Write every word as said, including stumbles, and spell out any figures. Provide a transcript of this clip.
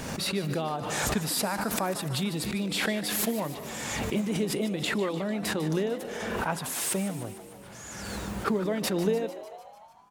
of God through the sacrifice of Jesus, being transformed into his image, who are learning to live as a family, who are learning to live